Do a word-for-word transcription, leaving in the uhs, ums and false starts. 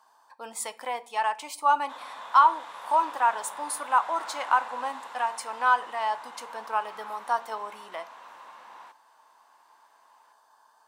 în secret, iar acești oameni au contrarăspunsuri la orice argument rațional le-ai aduce pentru a le demonta teoriile.